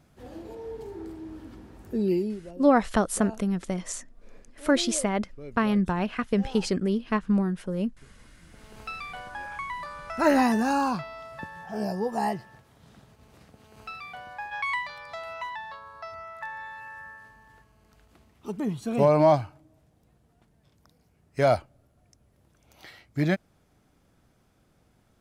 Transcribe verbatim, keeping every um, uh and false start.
Laura felt something of this, for she said, by and by, half impatiently, half mournfully, Volmer. Ja. Bitte?